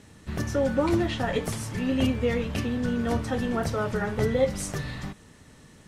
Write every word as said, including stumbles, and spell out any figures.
So buong na siya. It's really very creamy, no tugging whatsoever on the lips.